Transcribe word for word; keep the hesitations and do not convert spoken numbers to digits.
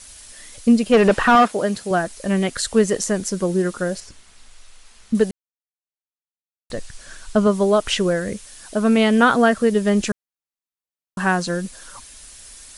indicated a powerful intellect and an exquisite sense of the ludicrous. But the of a voluptuary, of a man not likely to venture hazard,